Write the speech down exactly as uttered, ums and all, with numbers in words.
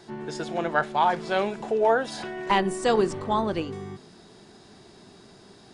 This is one of our five zone cores. And so is quality.